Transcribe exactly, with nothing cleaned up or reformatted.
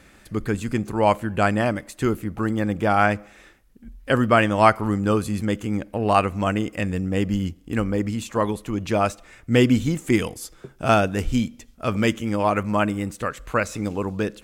because you can throw off your dynamics too. If you bring in a guy, everybody in the locker room knows he's making a lot of money, and then maybe, you know, maybe he struggles to adjust. Maybe he feels uh, the heat of making a lot of money and starts pressing a little bit,